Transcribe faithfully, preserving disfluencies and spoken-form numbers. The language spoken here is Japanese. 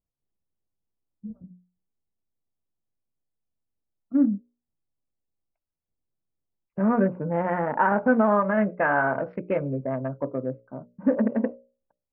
うん。うん。そうですね。あ、その、なんか、試験みたいなことですか？